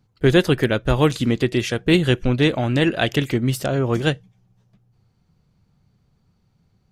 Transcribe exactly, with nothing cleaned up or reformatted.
Peut-être que la parole qui m'était échappée répondait en elle à quelque mystérieux regret.